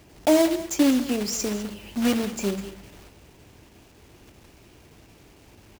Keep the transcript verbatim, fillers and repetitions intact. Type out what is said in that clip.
N T U C Unity.